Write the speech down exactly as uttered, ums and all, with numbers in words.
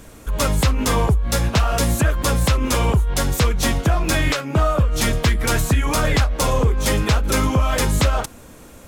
Пацанов, от всех пацанов, Сочи темные ночи, ты красивая очень, отрывается.